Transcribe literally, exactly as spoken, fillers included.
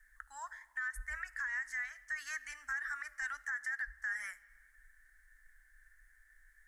को नाश्ते में खाया जाए तो ये दिन भर हमें तरोताज़ा रखता है।